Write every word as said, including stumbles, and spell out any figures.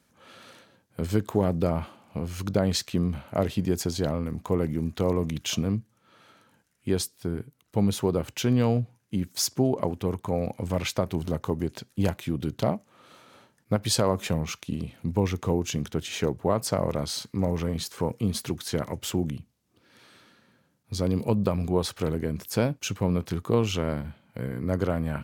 wykłada w Gdańskim Archidiecezjalnym Kolegium Teologicznym. Jest pomysłodawczynią i współautorką warsztatów dla kobiet Jak Judyta. Napisała książki Boży Coaching to ci się opłaca oraz Małżeństwo instrukcja obsługi. Zanim oddam głos prelegentce, przypomnę tylko, że nagrania